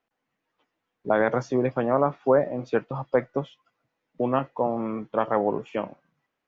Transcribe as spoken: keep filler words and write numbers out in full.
La Guerra Civil Española fue, en ciertos aspectos, una contrarrevolución.